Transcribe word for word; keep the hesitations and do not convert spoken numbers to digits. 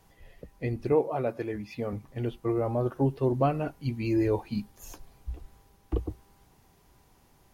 Entró a la televisión en los programas Ruta Urbana y Video Hits.